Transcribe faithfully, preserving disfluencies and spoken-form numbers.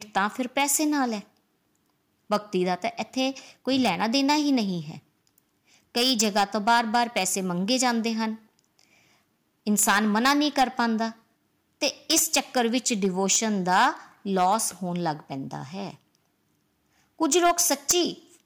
तां फिर पैसे नाल है। भगती दा तां इत्थे कोई लैना देना ही नहीं है। कई जगह तो बार बार पैसे मंगे जाते हैं, इंसान मना नहीं कर पाता, तो इस चक्कर विच डिवोशन का लॉस होने लग पैंदा है। कुछ लोग सच्ची